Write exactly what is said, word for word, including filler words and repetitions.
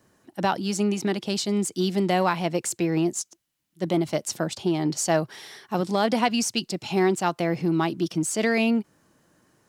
about using these medications, even though I have experienced the benefits firsthand. So I would love to have you speak to parents out there who might be considering